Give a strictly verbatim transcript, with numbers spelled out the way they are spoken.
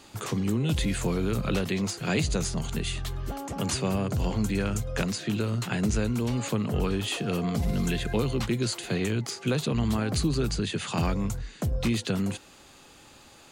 Community-Folge, allerdings reicht das noch nicht. Und zwar brauchen wir ganz viele Einsendungen von euch, ähm, nämlich eure Biggest Fails, vielleicht auch nochmal zusätzliche Fragen, die ich dann